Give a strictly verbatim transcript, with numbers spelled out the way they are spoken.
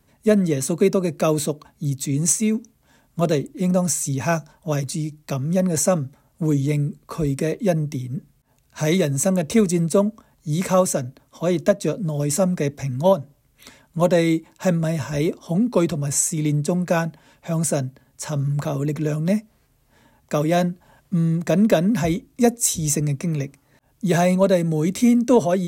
因耶穌基督嘅救贖而轉消，我哋應當時刻懷住感恩嘅心回應佢嘅恩典。喺人生嘅挑戰中，倚靠神可以得着內心嘅平安。我哋係唔係喺恐懼同埋試煉中間向神尋求力量呢？救恩唔僅僅係一次性嘅經歷，而係我哋每天都可以